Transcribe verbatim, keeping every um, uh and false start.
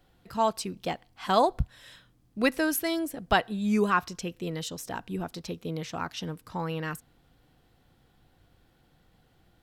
call to get help with those things, but you have to take the initial step. You have to take the initial action of calling and asking.